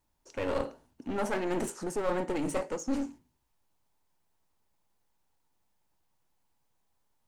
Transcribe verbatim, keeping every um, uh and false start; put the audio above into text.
pero no se alimenta exclusivamente de insectos.